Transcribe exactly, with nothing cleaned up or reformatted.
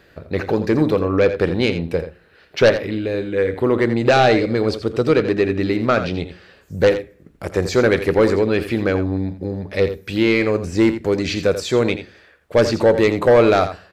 nel contenuto non lo è per niente. Cioè il, il, quello che mi dai a me come spettatore è vedere delle immagini, beh, attenzione perché poi secondo me il film è, un, un, è pieno zeppo di citazioni, quasi copia e incolla